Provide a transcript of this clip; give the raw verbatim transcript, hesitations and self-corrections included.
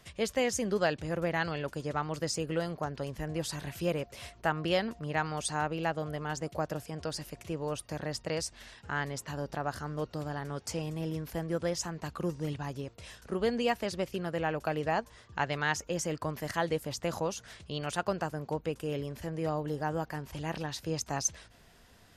Este es sin duda el peor verano en lo que llevamos de siglo en cuanto a incendios se refiere. También miramos a Ávila, donde más de cuatrocientos efectivos terrestres han estado trabajando toda la noche en el incendio de Santa Cruz del Valle. Rubén Díaz es vecino de la localidad, además es el concejal de festejos y nos ha contado en COPE que el incendio ha obligado a cancelar las fiestas.